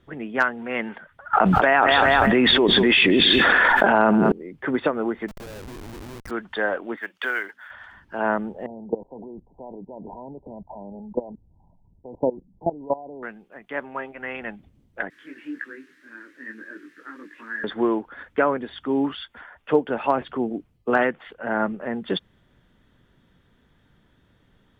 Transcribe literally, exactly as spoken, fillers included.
when the young men about, about these sorts of issues um, could be something we could uh, could uh, we could do. Um, and uh, so we started a Drug Behind the campaign, and um, so Paddy Ryder and, and Gavin Wanganeen and uh, Kid Higley uh, and uh, other players will go into schools, talk to high school lads, um, and just